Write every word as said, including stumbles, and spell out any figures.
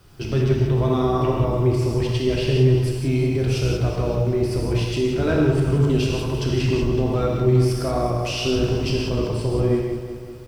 Już będzie budowana droga w miejscowości Jasieniec i pierwszy etap od miejscowości Helenów. Również rozpoczęliśmy budowę boiska przy ulicznej Szkole Podstawowej